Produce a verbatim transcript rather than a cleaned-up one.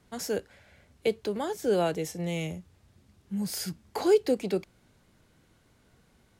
ます。えっとまずはですね、もうすっごいドキドキ